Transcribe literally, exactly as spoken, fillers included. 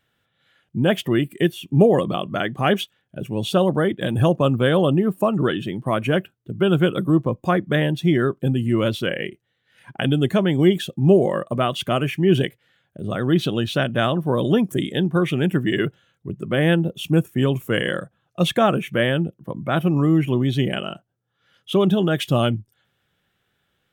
Next week, it's more about bagpipes, as we'll celebrate and help unveil a new fundraising project to benefit a group of pipe bands here in the U S A. And in the coming weeks, more about Scottish music, as I recently sat down for a lengthy in-person interview with the band Smithfield Fair, a Scottish band from Baton Rouge, Louisiana. So until next time,